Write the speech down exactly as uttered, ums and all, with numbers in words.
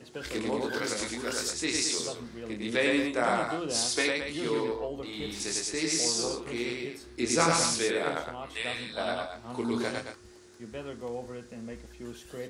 che mostra la figura se stesso, che diventa specchio di se stesso, che esaspera nella collocazione.